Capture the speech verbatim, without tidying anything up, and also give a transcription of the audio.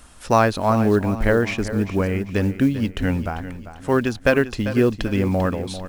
flies onward and perishes midway, then do ye turn back, for it is better to yield to the immortals,